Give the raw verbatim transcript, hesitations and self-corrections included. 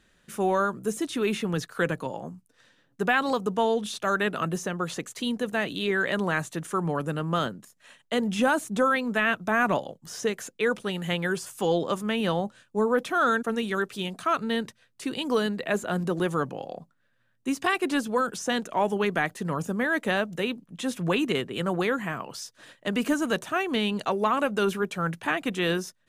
For the situation was critical. The Battle of the Bulge started on December sixteenth of that year and lasted for more than a month. And just during that battle, six airplane hangars full of mail were returned from the European continent to England as undeliverable. These packages weren't sent all the way back to North America. They just waited in a warehouse. And because of the timing, a lot of those returned packages